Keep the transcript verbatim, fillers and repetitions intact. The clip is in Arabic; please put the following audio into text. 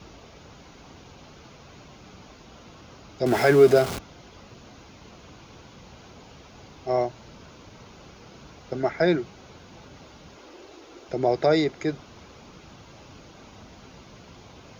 طب ما حلو ده. اه. طب ما حلو. طب ما هو طيب كده.